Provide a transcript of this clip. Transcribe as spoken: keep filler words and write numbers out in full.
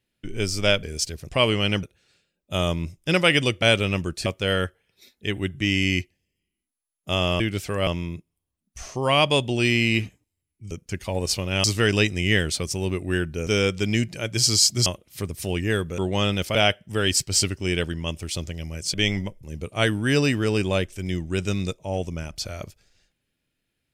is that is different. Probably my number. Um, and if I could look bad at number two out there, it would be uh, to throw um probably the, to call this one out. This is very late in the year, so it's a little bit weird. To, the the new uh, this is this is not for the full year, but for one, if I back very specifically at every month or something, I might say being. But I really really like the new rhythm that all the maps have.